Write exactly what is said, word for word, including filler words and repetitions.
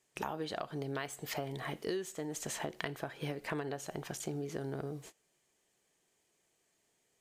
glaube ich, auch in den meisten Fällen halt ist, dann ist das halt einfach, hier kann man das einfach sehen wie so eine